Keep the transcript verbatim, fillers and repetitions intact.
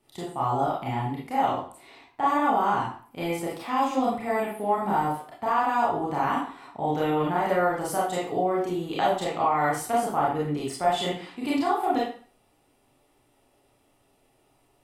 to follow and go. 따라와 is the casual imperative form of 따라오다. Although neither the subject or the object are specified within the expression, you can tell from the